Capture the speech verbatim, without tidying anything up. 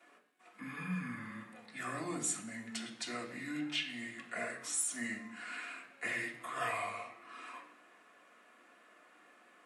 Mm, you're listening to W G X C Accra.